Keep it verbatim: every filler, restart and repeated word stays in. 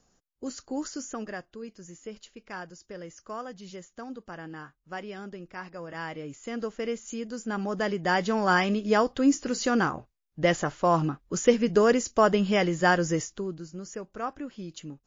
Os cursos são gratuitos e certificados pela Escola de Gestão do Paraná, variando em carga horária e sendo oferecidos na modalidade online e autoinstrucional. Dessa forma, os servidores podem realizar os estudos no seu próprio ritmo,